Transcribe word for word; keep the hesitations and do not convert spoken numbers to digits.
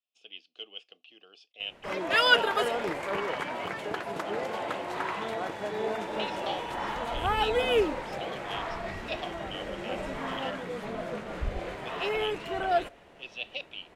that he's good with computers and... É outra, mas... Ali! Ai, caralho! Is a hippie.